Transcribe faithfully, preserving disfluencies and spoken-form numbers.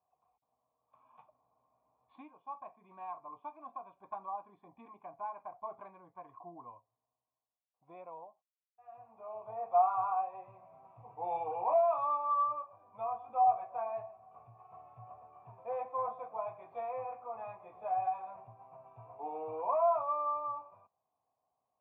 Sì, lo so, pezzi di merda, lo so che non state aspettando altro di sentirmi cantare per poi prendermi per il culo. Vero? Dove vai? Oh, oh, oh, non so dove sei. E forse qualche cerco neanche c'è. Oh, oh, oh.